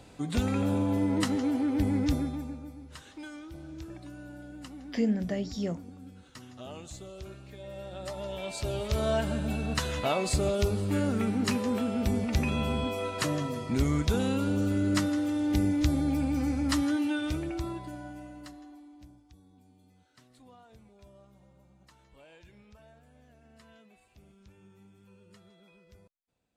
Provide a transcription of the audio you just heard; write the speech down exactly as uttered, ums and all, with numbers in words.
Ты надоел.